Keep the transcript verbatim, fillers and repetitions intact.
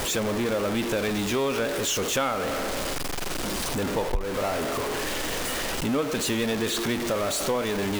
possiamo dire alla vita religiosa e sociale del popolo ebraico. Inoltre ci viene descritta la storia degli